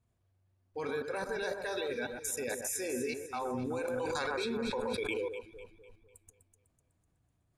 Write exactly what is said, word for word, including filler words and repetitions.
Por detrás de la escalera se accede a un huerto-jardín posterior.